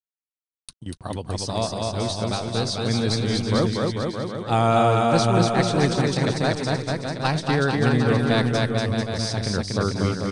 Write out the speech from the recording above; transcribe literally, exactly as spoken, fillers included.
You probably, probably saw a post about this when this news broke. broke, broke, broke. Uh, this one is actually taking effect last year. It went into effect the second or third week